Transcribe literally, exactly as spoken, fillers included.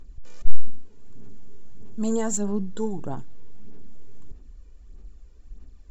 меня зовут дура